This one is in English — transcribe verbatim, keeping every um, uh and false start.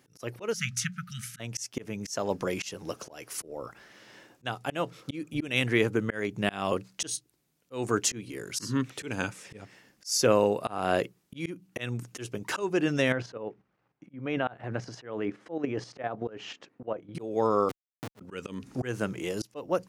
It's like, what does a typical Thanksgiving celebration look like for? Now, I know you, you and Andrea have been married now just over two years. Mm-hmm. Two and a half, yeah. So uh, you – and there's been COVID in there, so you may not have necessarily fully established what your rhythm rhythm is. But what